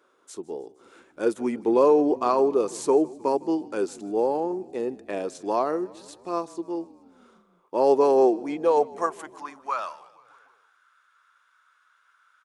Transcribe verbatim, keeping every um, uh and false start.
As we blow out a soap bubble as long and as large as possible, although we know perfectly well